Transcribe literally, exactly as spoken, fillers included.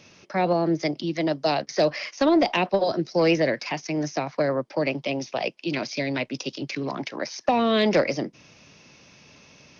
problems and even a bug. So some of the Apple employees that are testing the software reporting things like, you know, Siri might be taking too long to respond or isn't